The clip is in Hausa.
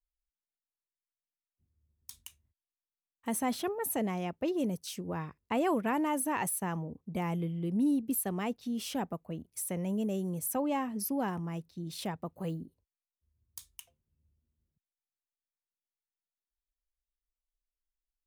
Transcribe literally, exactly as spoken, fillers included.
Hasashen masana ya bayyana cewa a yau rana za a samu da lullumi bisa maki sha bakwai sannan yanayin ya sauya zuwa maki sha bakwai.